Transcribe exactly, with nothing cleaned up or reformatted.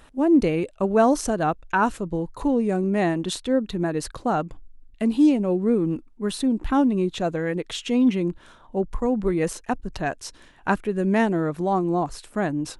One day, a well-set-up, affable, cool young man disturbed him at his club, and he and O'Roon were soon pounding each other and exchanging opprobrious epithets after the manner of long-lost friends.